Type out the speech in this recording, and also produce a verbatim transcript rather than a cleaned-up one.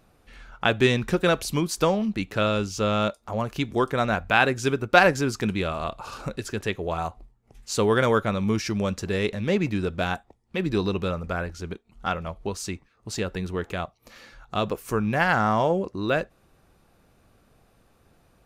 I've been cooking up smooth stone because uh, I want to keep working on that bat exhibit. The bat exhibit is going to be a, it's going to take a while. So we're going to work on the mushroom one today and maybe do the bat, maybe do a little bit on the bat exhibit. I don't know. We'll see. We'll see how things work out. Uh, but for now, let